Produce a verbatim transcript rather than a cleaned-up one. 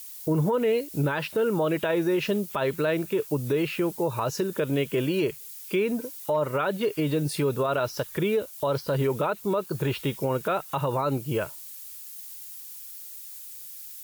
उन्होंने national monetization pipeline के उद्देश्यों को हासिल करने के लिए केंद्र और राज्य एजेंसियों द्वारा सक्रिय और सहयोगात्मक दृष्टिकोण का आह्वान किया।